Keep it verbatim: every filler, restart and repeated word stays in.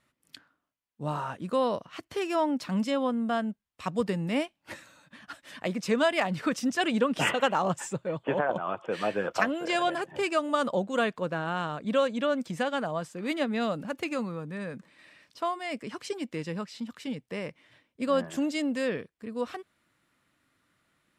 와, 이거 하태경 장제원만 바보 됐네? 아, 이게 제 말이 아니고 진짜로 이런 기사가 나왔어요. 기사가 나왔어요. 맞아요. 장제원, 봤어요. 하태경만 억울할 거다. 이런 이런 기사가 나왔어요. 왜냐하면 하태경 의원은 처음에 그 혁신위 때죠. 혁신 혁신위 때 이거 네. 중진들 그리고 한